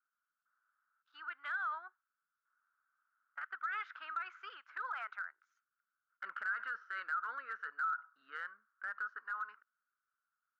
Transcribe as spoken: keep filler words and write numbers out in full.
He would know that the British came by sea, two lanterns. And can I just say, not only is it not Ian that doesn't know anything,